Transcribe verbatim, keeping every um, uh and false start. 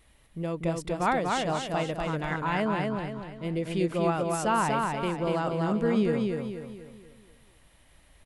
No guest of ours shall fight upon our island, and if you go outside, they will outnumber you.